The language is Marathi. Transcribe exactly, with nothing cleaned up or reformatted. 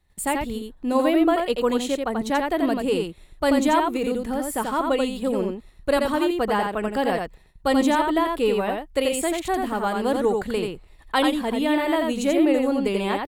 साठी नोव्हेंबर एकोणीसशे पंच्याहत्तर मध्ये पंजाब विरुद्ध सहा बळी घेऊन प्रभावी पदार्पण करत, पंजाबला केवळ त्रेसष्ट धावांवर रोखले आणि हरियाणाला विजय मिळवून देण्यात